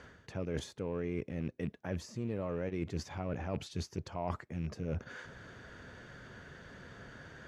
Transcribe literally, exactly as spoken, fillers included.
tell their story, and it I've seen it already, just how it helps just to talk and to